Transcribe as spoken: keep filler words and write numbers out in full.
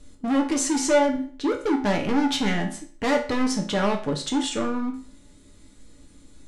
"Lucas," he said, "do you think by any chance that dose of jalap was too strong?"